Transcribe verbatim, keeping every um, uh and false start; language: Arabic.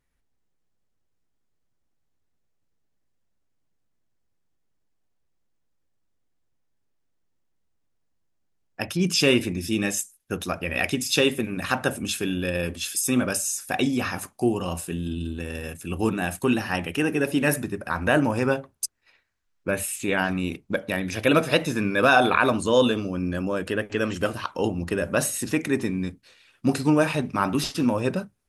اكيد شايف ان في ناس تطلع، يعني اكيد شايف ان حتى في مش في ال- مش في السينما بس، في اي حاجه، في الكوره، في ال- في الغنى، في كل حاجه كده كده في ناس بتبقى عندها الموهبه. بس يعني ب- يعني مش هكلمك في حته ان بقى العالم ظالم وان مو- كده كده مش بياخد حقهم وكده، بس فكره ان ممكن يكون واحد ما عندوش الموهبه